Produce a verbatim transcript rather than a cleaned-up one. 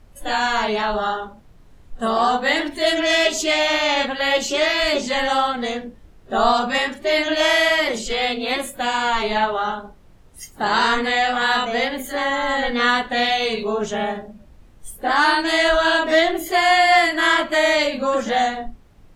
stajała. To bym w tym lesie, w lesie zielonym, to bym w tym lesie nie stajała. Stanęłabym se na tej górze, stanęłabym se na tej górze.